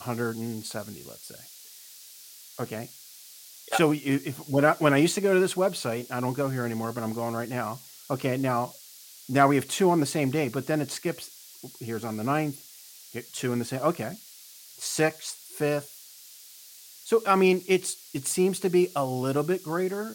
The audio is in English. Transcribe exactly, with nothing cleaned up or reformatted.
one hundred seventy, let's say. Okay. Yeah. So if when I, when I used to go to this website, I don't go here anymore, but I'm going right now. Okay. Now, now we have two on the same day, but then it skips. Here's on the ninth, two in the same. Okay. Sixth, fifth. So, I mean, it's, it seems to be a little bit greater